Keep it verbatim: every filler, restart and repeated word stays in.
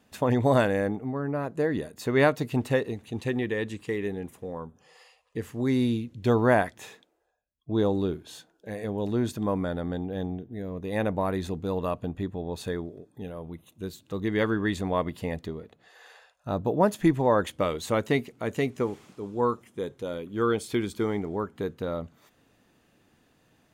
twenty-one, and we're not there yet. So we have to cont- continue to educate and inform. If we direct, we'll lose. And we'll lose the momentum, and, and you know the antibodies will build up, and people will say, you know, we this, they'll give you every reason why we can't do it. Uh, but once people are exposed, so I think I think the the work that uh, your institute is doing, the work that uh,